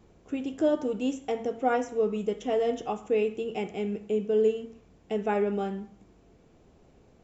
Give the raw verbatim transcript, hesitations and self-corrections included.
critical to this enterprise will be the challenge of creating an enabling environment